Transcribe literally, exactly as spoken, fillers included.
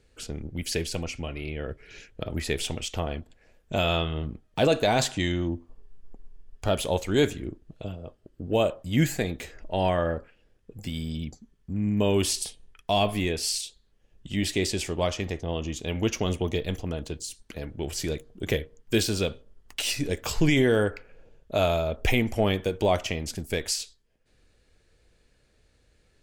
and we've saved so much money, or uh, we saved so much time. Um, I'd like to ask you, perhaps all three of you, uh, what you think are the most obvious use cases for blockchain technologies, and which ones will get implemented, and we'll see like, okay, this is a, a clear uh, pain point that blockchains can fix.